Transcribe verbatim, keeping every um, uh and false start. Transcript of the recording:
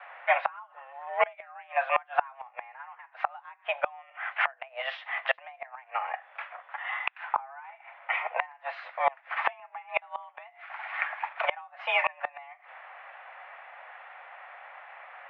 And so I'll make it rain as much as I want, man. I don't have to, so I keep going for days, just make it rain on it. Alright? Now just you know, finger bang it a little bit, get all the seasonings in there.